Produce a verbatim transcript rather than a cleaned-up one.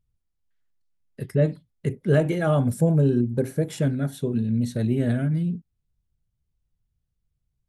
تلاقي تلاقي اه مفهوم البرفكشن نفسه، المثالية يعني.